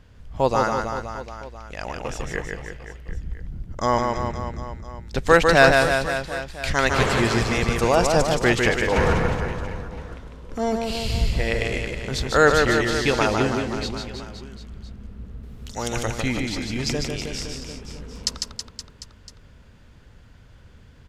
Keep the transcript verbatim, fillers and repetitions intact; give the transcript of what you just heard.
Hold on, hold on, hold on, hold on. Yeah, I want to whistle here, here, here, here. Um, um, um, um, um, the first half kind of confuses me, but the last half is pretty straightforward. Okay, there's some herbs here to heal my wounds. Only if a few use them.